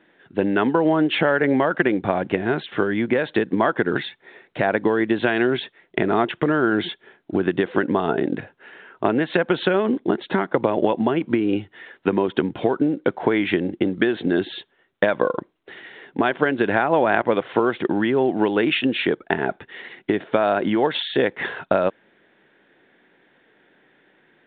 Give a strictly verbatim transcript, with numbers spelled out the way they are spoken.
the number one charting marketing podcast for, you guessed it, marketers, category designers, and entrepreneurs with a different mind. On this episode, let's talk about what might be the most important equation in business ever. My friends at Hallo App are the first real relationship app. If uh, you're sick of